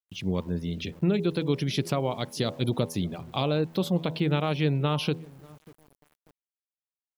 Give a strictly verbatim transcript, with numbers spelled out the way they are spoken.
mu ładne zdjęcie. No i do tego oczywiście cała akcja edukacyjna. Ale to są takie na razie nasze